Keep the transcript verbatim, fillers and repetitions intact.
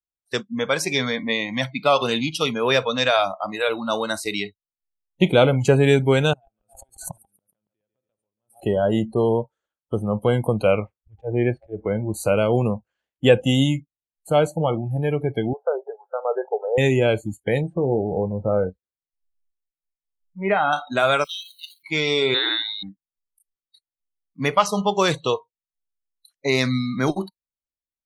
te, me parece que me, me, me has picado con el bicho y me voy a poner a, a mirar alguna buena serie. Sí, claro, hay muchas series buenas que hay todo, pues uno puede encontrar muchas series que le pueden gustar a uno. ¿Y a ti, sabes como algún género que te gusta? ¿Te gusta más de comedia, de suspenso o, o no sabes? Mirá, la verdad es que me pasa un poco esto. Eh, me gusta